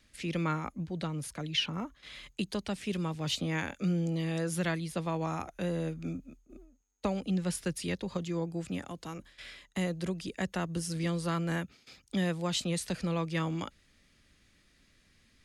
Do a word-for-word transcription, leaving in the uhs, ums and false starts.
firma Budan z Kalisza i to ta firma właśnie mm, zrealizowała y, tą inwestycję. Tu chodziło głównie o ten y, drugi etap związany y, właśnie z technologią